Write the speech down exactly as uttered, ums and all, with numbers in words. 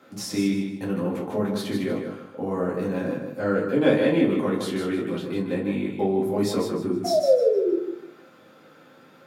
see in an old recording studio or in a or in a, any recording studio, really, but in any old voiceover booths.